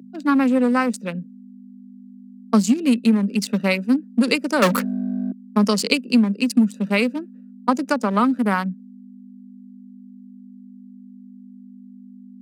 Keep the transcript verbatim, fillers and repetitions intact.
eens naar mij zullen luisteren. Als jullie iemand iets vergeven, doe ik het ook. Want als ik iemand iets moest vergeven, had ik dat al lang gedaan.